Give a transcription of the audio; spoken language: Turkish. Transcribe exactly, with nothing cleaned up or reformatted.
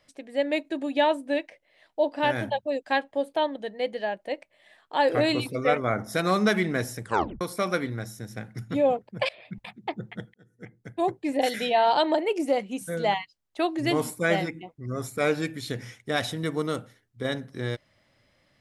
İşte bize mektubu yazdık. O kartı da He. koyduk. Kartpostal mıdır nedir artık? Ay öyle Kartpostallar güzel. vardı. Sen onu da bilmezsin. Kartpostal da bilmezsin sen. Yok. Çok güzeldi ya ama ne güzel Evet. hisler. Çok güzel hislerdi. Nostaljik, nostaljik bir şey. Ya şimdi bunu ben